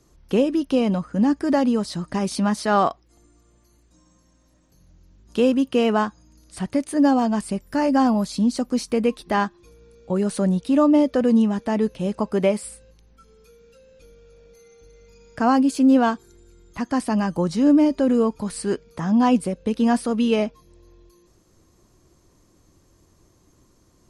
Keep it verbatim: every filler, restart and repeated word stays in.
猊鼻渓の船下りを紹介しましょう。猊鼻渓は砂鉄川が石灰岩を浸食してできたおよそにキロメートルにわたる渓谷です。川岸には高さがごじゅうメートルを超す断崖絶壁がそびえ、